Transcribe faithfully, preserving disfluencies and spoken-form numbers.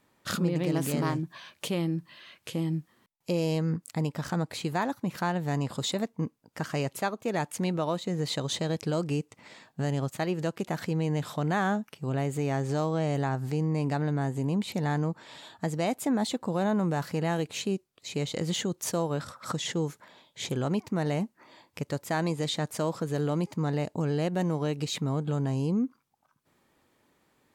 חמירי הזמן. כן, כן. אני ככה מקשיבה לך מיכל, ואני חושבת, ככה יצרתי לעצמי בראש איזו שרשרת לוגית, ואני רוצה לבדוק איתך אם היא נכונה, כי אולי זה יעזור להבין גם למאזינים שלנו. אז בעצם מה שקורה לנו באכילה הרגשית, שיש איזשהו צורך חשוב שלא מתמלא, כתוצאה מזה שהצורך הזה לא מתמלא, עולה בנו רגש מאוד לא נעים,